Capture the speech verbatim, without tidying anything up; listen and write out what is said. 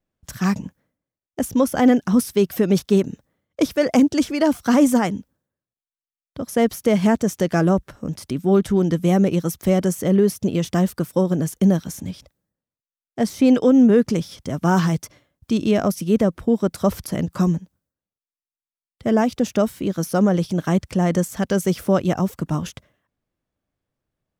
tragen. Es muss einen Ausweg für mich geben. Ich will endlich wieder frei sein. Doch selbst der härteste Galopp und die wohltuende Wärme ihres Pferdes erlösten ihr steif gefrorenes Inneres nicht. Es schien unmöglich, der Wahrheit, die ihr aus jeder Pore troff, zu entkommen. Der leichte Stoff ihres sommerlichen Reitkleides hatte sich vor ihr aufgebauscht.